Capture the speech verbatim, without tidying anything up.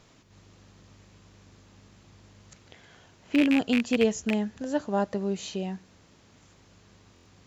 фильмы интересные захватывающие